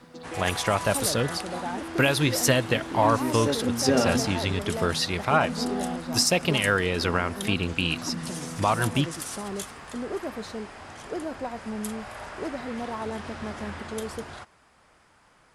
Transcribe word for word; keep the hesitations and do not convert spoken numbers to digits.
Langstroth episodes. But as we've said, there are folks with success using a diversity of hives. The second area is around feeding bees. Modern bee...